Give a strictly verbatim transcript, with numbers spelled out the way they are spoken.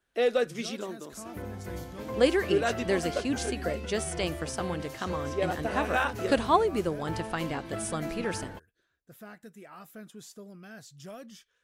Elle doit être vigilante dans ça. Later each, there's a huge secret just staying for someone to come on and uncover. Could Holly be the one to find out that Sloan Peterson? The fact that the offense was still a mess. Judge